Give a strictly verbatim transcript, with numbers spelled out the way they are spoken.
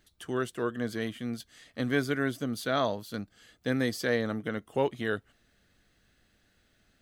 tourist organizations and visitors themselves. And then they say, and I'm going to quote here,